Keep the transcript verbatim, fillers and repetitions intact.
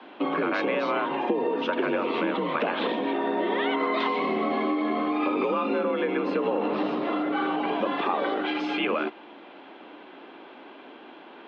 Королева закаленная в боях. В главной роли Люси Лоу. Сила.